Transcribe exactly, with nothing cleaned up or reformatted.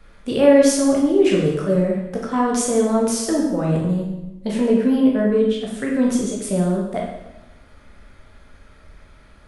The air is so unusually clear, the clouds sail on so buoyantly, and from the green herbage a fragrance is exhaled that